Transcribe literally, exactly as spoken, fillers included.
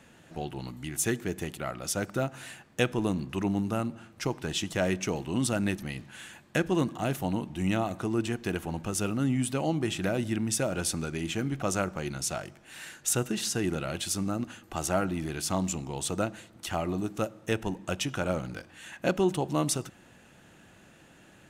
olduğunu bilsek ve tekrarlasak da Apple'ın durumundan çok da şikayetçi olduğunu zannetmeyin. Apple'ın iPhone'u dünya akıllı cep telefonu pazarının yüzde on beş ila yirmisi arasında değişen bir pazar payına sahip. Satış sayıları açısından pazar lideri Samsung olsa da karlılıkla Apple açık ara önde. Apple toplam satış